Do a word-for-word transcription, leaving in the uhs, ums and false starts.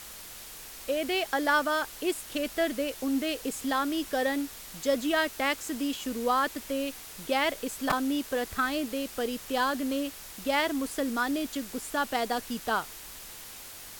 एह्‌दे अलावा इस खेतर दे उं'दे इस्लामीकरण, जजिया टैक्स दी शुरुआत ते गैर इस्लामी प्रथाएं दे परित्याग ने गैर मुसलमानें च गुस्सा पैदा कीता।